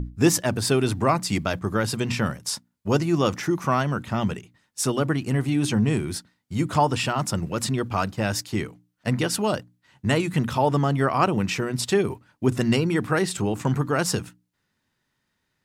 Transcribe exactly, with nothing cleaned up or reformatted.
This episode is brought to you by Progressive Insurance. Whether you love true crime or comedy, celebrity interviews or news, you call the shots on what's in your podcast queue. And guess what? Now you can call them on your auto insurance too with the Name Your Price tool from Progressive.